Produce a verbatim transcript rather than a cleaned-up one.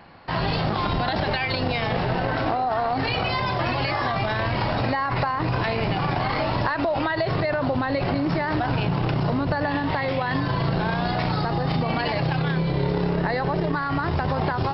Para sa darling niya. Oo. Umalis na ba? Wala pa. Ayun na ba? Ah, umalis pero bumalik din siya. Bakit? Pumunta lang ng Taiwan. Ah. Tapos bumalik. Ayoko sumama. Takot ako.